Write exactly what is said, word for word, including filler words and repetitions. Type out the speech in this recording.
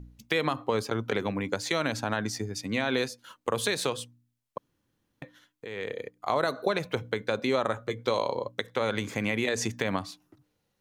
temas, puede ser telecomunicaciones, análisis de señales, procesos. Eh, ahora, ¿cuál es tu expectativa respecto, respecto a la ingeniería de sistemas?